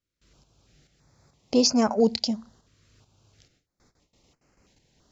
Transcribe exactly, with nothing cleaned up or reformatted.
песня утки